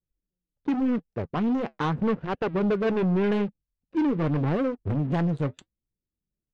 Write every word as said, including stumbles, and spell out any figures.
किन तपाईले आफ्नो खाता बन्द गर्ने निर्णय किन गर्नुभयो भनी जान्न सक्छु।